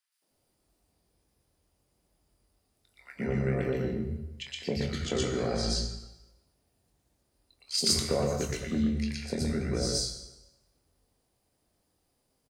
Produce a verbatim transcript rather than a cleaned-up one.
When you're ready, checking out your glasses. Start the treatment thing with this.